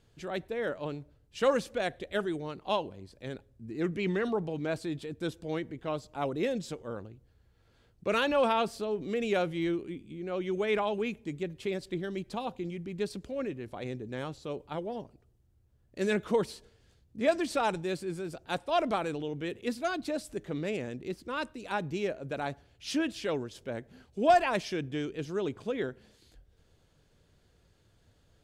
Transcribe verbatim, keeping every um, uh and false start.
It's right there on show respect to everyone always. And it would be a memorable message at this point because I would end so early. But I know how so many of you, you know, you wait all week to get a chance to hear me talk, and you'd be disappointed if I ended now, so I won't. And then, of course, the other side of this is, is I thought about it a little bit. It's not just the command. It's not the idea that I should show respect. What I should do is really clear.